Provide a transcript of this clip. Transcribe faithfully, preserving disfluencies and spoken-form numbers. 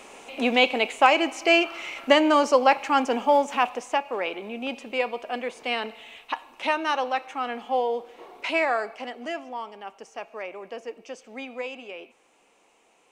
You make an excited state, then those electrons and holes have to separate, and you need to be able to understand, can that electron and hole pair, can it live long enough to separate, or does it just re-radiate?